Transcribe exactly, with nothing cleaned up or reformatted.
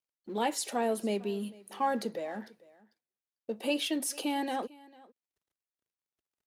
Life's trials may be hard to bear, but patience can out.